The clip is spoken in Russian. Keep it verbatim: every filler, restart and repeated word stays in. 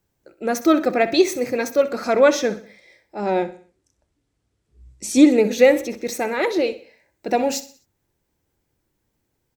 настолько прописанных и настолько хороших, э, сильных женских персонажей, потому что